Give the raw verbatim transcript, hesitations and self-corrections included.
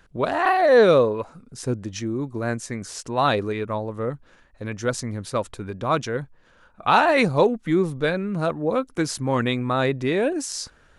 "Well," said the Jew, glancing slyly at Oliver and addressing himself to the Dodger, "I hope you've been at work this morning, my dears."